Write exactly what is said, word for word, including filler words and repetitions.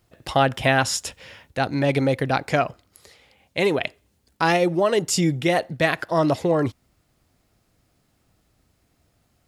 podcast dot mega maker dot co. Anyway, I wanted to get back on the horn